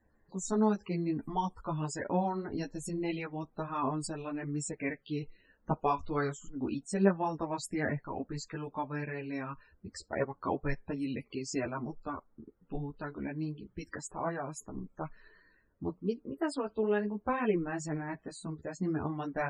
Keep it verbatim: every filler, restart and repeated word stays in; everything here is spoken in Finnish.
kun sanoitkin, niin matkahan se on, ja se neljä vuottahan on sellainen, missä kerkii tapahtua joskus niin kuin itselle valtavasti ja ehkä opiskelukavereille ja miksipä ei vaikka opettajillekin siellä, mutta puhutaan kyllä niinkin pitkästä ajasta. Mutta, mutta mit, mitä sulle tulee niin kuin päällimmäisenä, että jos sun pitäisi nimenomaan tämä